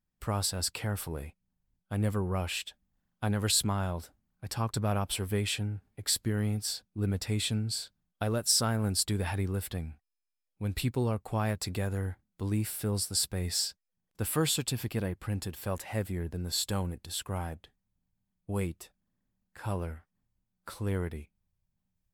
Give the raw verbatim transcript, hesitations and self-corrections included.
process carefully. I never rushed. I never smiled. I talked about observation, experience, limitations. I let silence do the heavy lifting. When people are quiet together, belief fills the space. The first certificate I printed felt heavier than the stone it described. Weight, color, clarity.